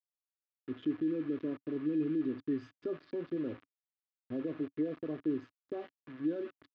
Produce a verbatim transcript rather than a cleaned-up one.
الاكتيفينات نتقرب منه ميزان فيه ستة سنتيمتر، هذا في القياس راه فيه ستة ديال